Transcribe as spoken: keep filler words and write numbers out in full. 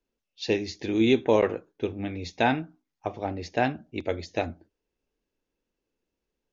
Se distribuye por Turkmenistán, Afganistán y Pakistán.